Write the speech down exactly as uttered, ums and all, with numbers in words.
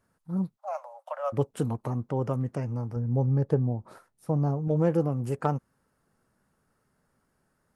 なんかあの、これはどっちの担当だみたいなので揉めても、そんな揉めるのに時間